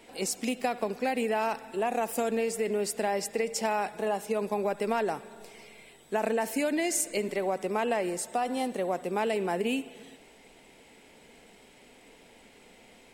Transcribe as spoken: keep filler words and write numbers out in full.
explica con claridad las razones de nuestra estrecha relación con Guatemala. Las relaciones entre Guatemala y España, entre Guatemala y Madrid,